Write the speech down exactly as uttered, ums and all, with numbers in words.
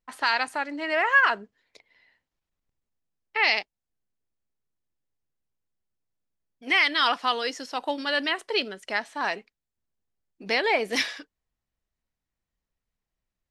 A Sarah, a Sarah entendeu errado. É, né? Não, ela falou isso só com uma das minhas primas, que é a Sarah. Beleza.